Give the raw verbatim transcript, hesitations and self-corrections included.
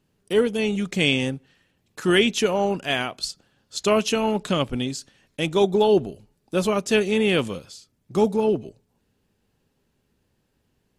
everything you can, create your own apps, start your own companies, and go global. That's what I tell any of us. Go global.